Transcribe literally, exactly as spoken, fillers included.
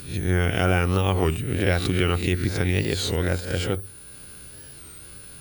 ellen, hogy el tudjanak építeni egyes szolgáltatásokat.